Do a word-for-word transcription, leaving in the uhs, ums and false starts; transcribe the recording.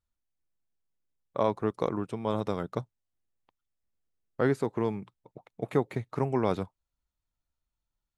아, 그럴까? 롤 좀만 하다 갈까? 알겠어. 그럼 오- 오케이, 오케이. 그런 걸로 하자.